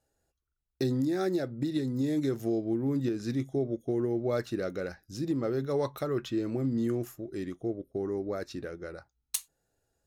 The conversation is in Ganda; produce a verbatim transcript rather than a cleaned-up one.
Ennyaanya bbiri ennyengevu obulungi eziriko obukoola obwa kiragala ziri mabega wa kkaloti emu emmyufu eriko obukoola obwa kiragala.